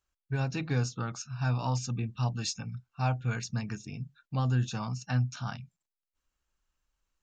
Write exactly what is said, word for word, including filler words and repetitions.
Rodriguez's works have also been published in "Harper's Magazine", "Mother Jones", and "Time".